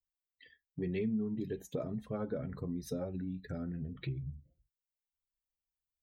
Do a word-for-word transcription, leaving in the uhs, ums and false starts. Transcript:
Wir nehmen nun die letzte Anfrage an Kommissar Liikanen entgegen.